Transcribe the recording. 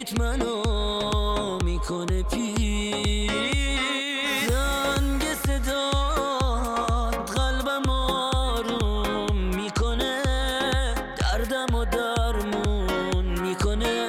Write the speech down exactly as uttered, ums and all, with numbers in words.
منو میکنه پیر زنگ صدات قلبم آروم میکنه دردم و درمون میکنه